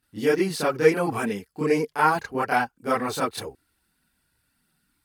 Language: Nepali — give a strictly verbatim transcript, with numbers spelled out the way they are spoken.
यदि सक्दैनौ भने कुनै आठवटा गर्न सक्छौ।